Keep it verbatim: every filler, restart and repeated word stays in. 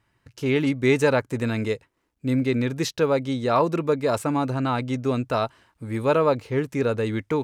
ಕೇಳಿ ಬೇಜಾರಾಗ್ತಿದೆ ನಂಗೆ. ನಿಮ್ಗೆ ನಿರ್ದಿಷ್ಟವಾಗಿ ಯಾವ್ದ್ರ್ ಬಗ್ಗೆ ಅಸಮಾಧಾನ ಆಗಿದ್ದು ಅಂತ ವಿವರವಾಗ್ ಹೇಳ್ತೀರಾ ದಯ್ವಿಟ್ಟು?